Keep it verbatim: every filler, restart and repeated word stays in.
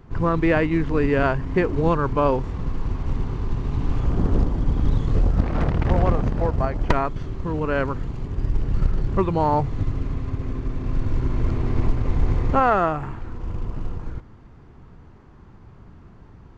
Columbia, I usually uh, hit one or both. Or one of the sport bike shops, or whatever. Or the mall. Ah.